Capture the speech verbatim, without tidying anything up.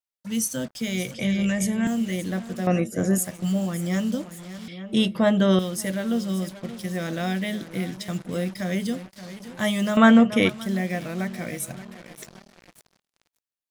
visto que en una escena donde la protagonista se está como bañando y cuando cierra los ojos porque se va a lavar el, el champú del cabello, hay una mano que, que le agarra la cabeza.